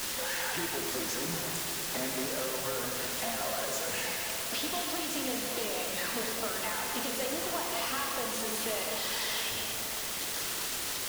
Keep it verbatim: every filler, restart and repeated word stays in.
People-pleasing and the over-analyzer. People-pleasing is big with burnout, because I think what happens is that